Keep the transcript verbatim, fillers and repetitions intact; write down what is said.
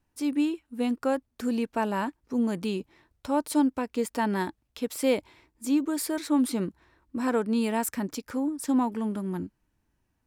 चिबि वेंकट धुलिपालाआ बुङो दि थ'ट्स अन पाकिस्तानआ खेबसे जि बोसोर समसिम भारतनि राजखान्थिखौ सोमावग्लुंदोंमोन।